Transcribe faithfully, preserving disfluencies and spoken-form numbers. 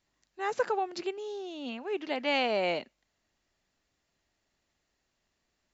Nah, asal kau buat macam gini? Why you do like that?